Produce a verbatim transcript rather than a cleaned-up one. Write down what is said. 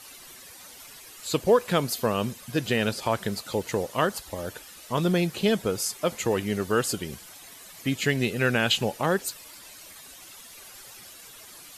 Support comes from the Janice Hawkins Cultural Arts Park on the main campus of Troy University, featuring the international arts